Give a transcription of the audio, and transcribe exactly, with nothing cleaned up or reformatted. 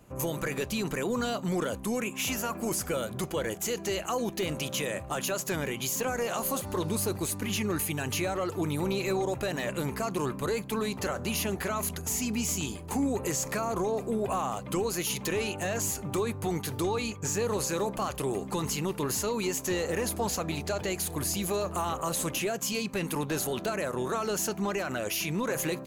Vom pregăti împreună murături și zacuscă, după rețete autentice. Această înregistrare a fost produsă cu sprijinul financiar al Uniunii Europene în cadrul proiectului Tradition Craft C B C cu S K R O U A douăzeci și trei S doi punct doi zero zero patru. Conținutul său este responsabilitatea exclusivă a Asociației pentru Dezvoltarea Rurală Sătmăreană și nu reflectă